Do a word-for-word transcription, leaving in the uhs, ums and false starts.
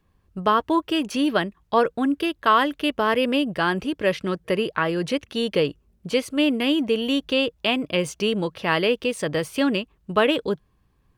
बापू के जीवन और उनके काल के बारे में गांधी प्रश्नोत्तरी आयोजित की गई, जिसमें नई दिल्ली के एन एस डी मुख्यालय के सदस्यों ने बड़े उत